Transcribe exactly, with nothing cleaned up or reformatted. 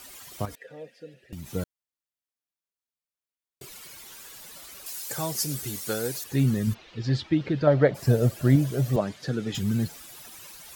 by Carlton P. Bird. Carlton P. Bird Demon is a speaker director of Breathe of Life Television Ministry.